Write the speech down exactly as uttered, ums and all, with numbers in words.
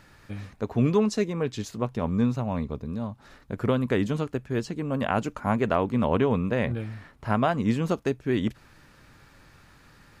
그러니까 공동 책임을 질 수밖에 없는 상황이거든요. 그러니까 이준석 대표의 책임론이 아주 강하게 나오기는 어려운데 네. 다만 이준석 대표의 입